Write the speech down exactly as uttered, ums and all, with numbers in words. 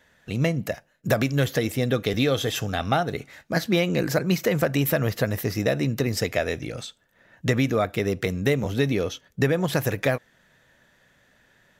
alimenta. David no está diciendo que Dios es una madre. Más bien, el salmista enfatiza nuestra necesidad intrínseca de Dios. Debido a que dependemos de Dios, debemos acercarnos